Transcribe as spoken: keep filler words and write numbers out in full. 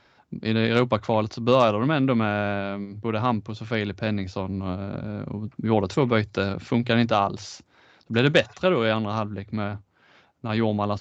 i det Europakvalet så började de ändå med både Hampus och Filip Henningsson och gjorde två byte. Funkade inte alls. Så blev det bättre då i andra halvlek med när Jorma